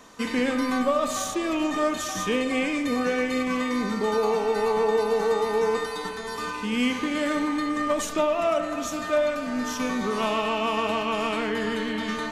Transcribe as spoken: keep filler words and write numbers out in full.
Deep in the silver singing rainbow, keeping the stars dancing bright.